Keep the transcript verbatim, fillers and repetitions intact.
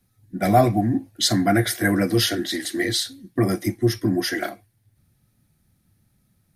De l'àlbum se'n van extreure dos senzills més, però de tipus promocional.